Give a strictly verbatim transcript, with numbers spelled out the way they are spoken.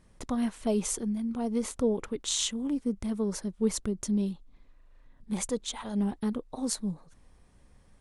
by a face, and then by this thought which surely the devils have whispered to me, Mister Challoner and Oswald.